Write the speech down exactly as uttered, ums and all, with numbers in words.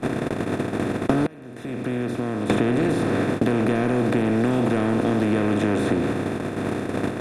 Unlike the three previous round stages, Delgado gained no ground on the yellow jersey.